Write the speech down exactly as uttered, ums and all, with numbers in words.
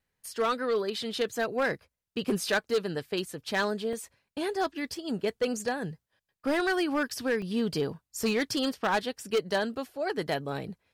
Stronger relationships at work. Be constructive in the face of challenges and help your team get things done. Grammarly works where you do, so your team's projects get done before the deadline.